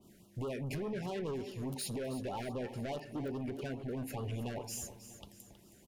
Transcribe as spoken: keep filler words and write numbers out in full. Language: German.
Der Grüne Heinrich wuchs während der Arbeit weit über den geplanten Umfang hinaus.